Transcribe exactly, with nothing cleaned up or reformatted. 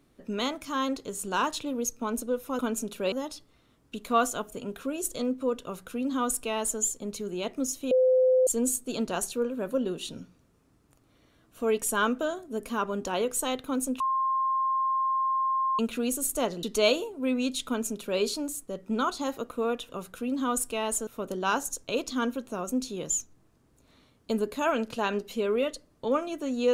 that mankind is largely responsible for concentration that because of the increased input of greenhouse gases into the atmosphere since the Industrial Revolution. For example, the carbon dioxide concentration increases steadily. Today, we reach concentrations that not have occurred of greenhouse gases for the last eight hundred thousand years. In the current climate period, only the years